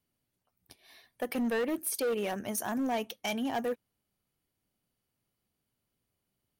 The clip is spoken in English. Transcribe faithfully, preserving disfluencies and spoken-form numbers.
The converted stadium is unlike any other